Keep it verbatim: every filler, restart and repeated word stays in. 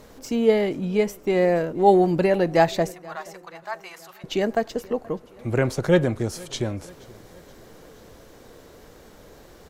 Ție este o umbrelă de a-și asigura securitate? E suficient acest lucru? Vrem să credem că e suficient.